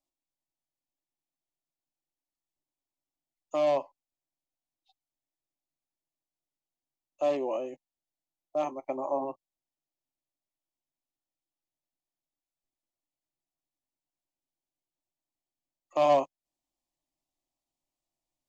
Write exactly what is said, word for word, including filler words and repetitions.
اه. ايوه ايوه، فاهمك انا اه. اه.